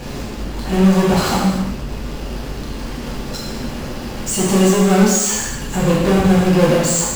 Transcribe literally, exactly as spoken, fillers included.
à nouveau parfum. C'était The Voice avec Bernard Goddess.